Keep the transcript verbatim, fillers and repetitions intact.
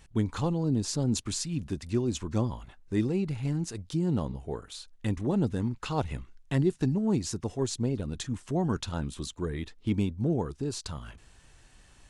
When Conall and his sons perceived that the gillies were gone, they laid hands again on the horse, and one of them caught him. And if the noise that the horse made on the two former times was great, he made more this time.